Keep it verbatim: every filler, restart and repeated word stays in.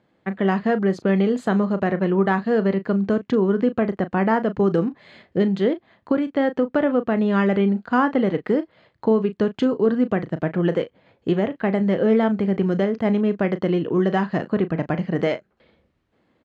நாட்களாக பிரிஸ்பேனில் சமூக பரவல் ஊடாக எவருக்கும் தொற்று உறுதிப்படுத்தப்படாத போதும் இன்று குறித்த துப்புரவு பணியாளரின் காதலருக்கு கோவிட் தொற்று உறுதிப்படுத்தப்பட்டுள்ளது. இவர் கடந்த ஏழாம் திகதி முதல் தனிமைப்படுத்தலில் உள்ளதாக குறிப்பிடப்படுகிறது.